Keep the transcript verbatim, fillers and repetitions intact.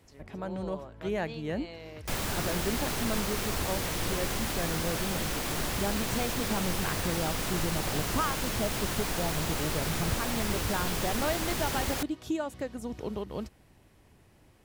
Da kann man nur noch reagieren. Aber im Winter kann man wirklich auch kreativ seine neue Dinge entwickeln. Ja, und die Techniker müssen aktuell ja auch zusehen, dass alle Fahrgeschäfte geguckt werden und so werden Kampagnen geplant, werden neue Mitarbeiter für die Kioske gesucht und, und, und.